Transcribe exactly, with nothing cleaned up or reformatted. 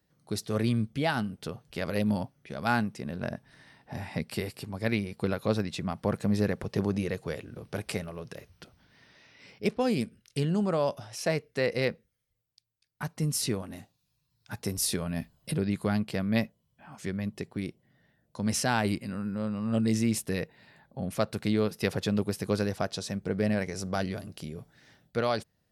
questo rimpianto che avremo più avanti, nel, eh, che, che magari quella cosa dici ma porca miseria, potevo dire quello, perché non l'ho detto? E poi il numero sette è attenzione, attenzione, e lo dico anche a me, ovviamente qui, come sai, non, non, non esiste un fatto che io stia facendo queste cose le faccia sempre bene, perché sbaglio anch'io, però